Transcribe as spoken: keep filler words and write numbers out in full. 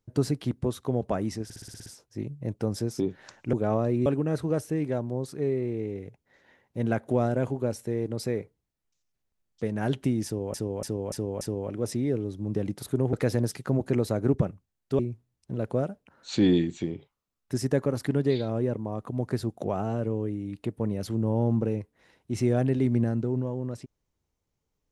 tantos equipos como países, ¿sí? Entonces, Sí. lo jugaba ahí. ¿Alguna vez jugaste, digamos, eh, en la cuadra, jugaste, no sé, penaltis o, o- o- o- o algo así, o los mundialitos que uno juega, que hacen es que como que los agrupan? ¿Tú ahí en la cuadra? Sí, sí. ¿Tú sí te acuerdas que uno llegaba y armaba como que su cuadro y que ponía su nombre y se iban eliminando uno a uno así?